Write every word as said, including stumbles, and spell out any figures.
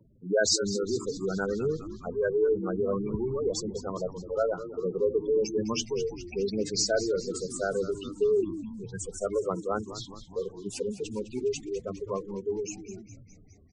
Ya se nos dijo que iban a venir, a día de hoy no ha llegado ninguno y así empezamos la temporada. Pero creo que todos vemos que, que es necesario reforzar el equipo y reforzarlo cuanto antes, por diferentes motivos que yo tampoco algunos de ellos